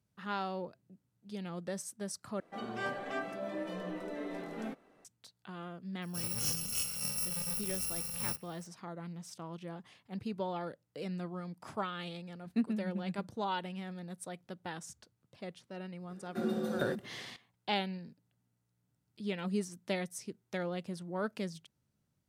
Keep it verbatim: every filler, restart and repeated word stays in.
how, you know, this this code uh, memories, and he just like capitalizes hard on nostalgia, and people are in the room crying, and they're like applauding him, and it's like the best pitch that anyone's ever heard. And you know, he's there. It's he, they're like his work is